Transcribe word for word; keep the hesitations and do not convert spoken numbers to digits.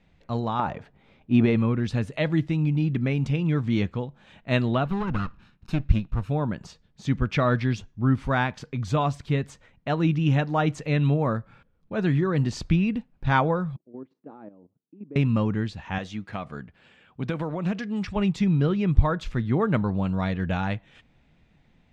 alive. eBay Motors has everything you need to maintain your vehicle and level it up to peak performance. Superchargers, roof racks, exhaust kits, L E D headlights, and more. Whether you're into speed, power, or style, eBay Motors has you covered. With over one hundred twenty-two million parts for your number one ride or die,